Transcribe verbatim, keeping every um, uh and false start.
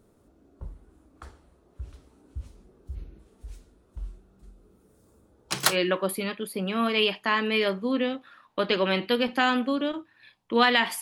Eh, lo cocinó tu señora y ya estaban medio duros, o te comentó que estaban duros, tú a las